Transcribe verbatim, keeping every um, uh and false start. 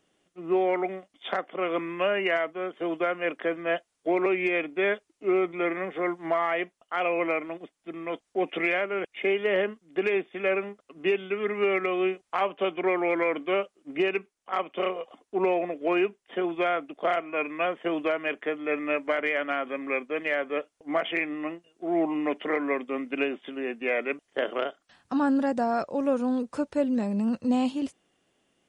Yolun çatırığına ya da Suudi Amerika'na olu yerde ödlerinin şol mayıp arabalarının üstüne oturuyorlar. Şeyle hem dileysilerin belli bir bölüğü avtodrol olurdu. Gelip avto uloğunu koyup Suudi dukarlarına, Suudi Amerikalarına barayan adamlardan ya da maşininin uğrunun otururlardan dileysili ediyelim. Tekrar. Aman burada olurun köpelmeginin ne hil